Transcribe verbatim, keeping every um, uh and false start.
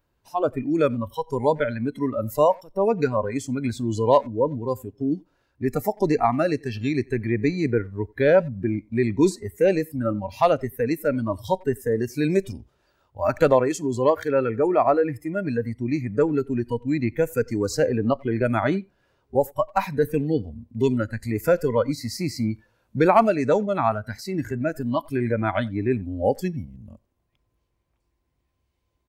الحالة الأولى من الخط الرابع لمترو الأنفاق توجه رئيس مجلس الوزراء ومرافقوه لتفقد أعمال التشغيل التجريبي بالركاب للجزء الثالث من المرحلة الثالثة من الخط الثالث للمترو. وأكد رئيس الوزراء خلال الجولة على الاهتمام الذي توليه الدولة لتطوير كافة وسائل النقل الجماعي وفق أحدث النظم ضمن تكليفات الرئيس السيسي بالعمل دوما على تحسين خدمات النقل الجماعي للمواطنين.